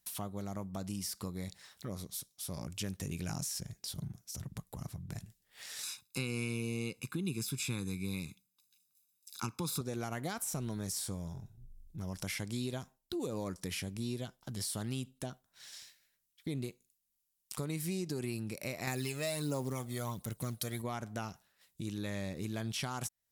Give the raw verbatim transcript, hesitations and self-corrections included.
fa quella roba disco che loro so, so, so gente di classe, insomma, sta roba qua la fa bene. E, e quindi che succede? Che al posto della ragazza hanno messo una volta Shakira, due volte Shakira, adesso Anitta, quindi con i featuring è a livello proprio per quanto riguarda il, il lanciarsi